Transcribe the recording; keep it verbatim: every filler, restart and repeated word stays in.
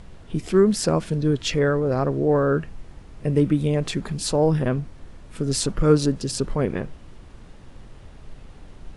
He threw himself into a chair without a word, and they began to console him for the supposed disappointment.